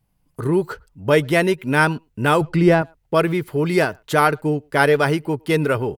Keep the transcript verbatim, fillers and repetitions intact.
रुख वैज्ञानिक नाम नाउक्लिया पर्विफोलिया चाडको कार्यवाहीको केन्द्र हो।